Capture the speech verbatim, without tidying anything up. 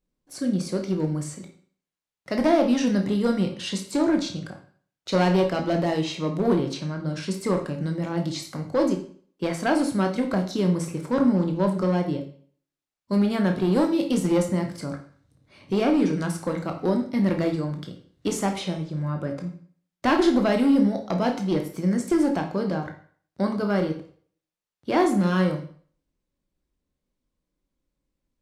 несет его мысль. Когда я вижу на приеме шестерочника, человека, обладающего более чем одной шестеркой в нумерологическом коде, я сразу смотрю, какие мыслеформы у него в голове. У меня на приеме известный актер. Я вижу, насколько он энергоемкий, и сообщаю ему об этом. Также говорю ему об ответственности за такой дар. Он говорит: «Я знаю».